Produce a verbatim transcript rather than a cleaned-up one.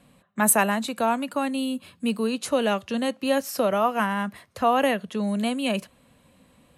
مثلا چی کار میکنی؟ میگویی چلاق جونت بیاد سراغم، طارق جون نمیای